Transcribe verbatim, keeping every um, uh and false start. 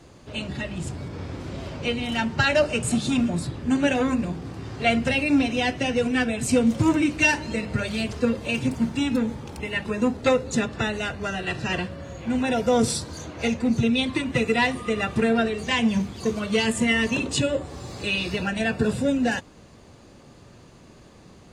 En Jalisco. En el amparo exigimos, número uno, la entrega inmediata de una versión pública del proyecto ejecutivo del acueducto Chapala-Guadalajara. Número dos, el cumplimiento integral de la prueba del daño, como ya se ha dicho eh, de manera profunda.